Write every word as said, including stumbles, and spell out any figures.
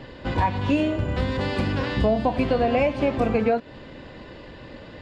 Aquí con un poquito de leche porque yo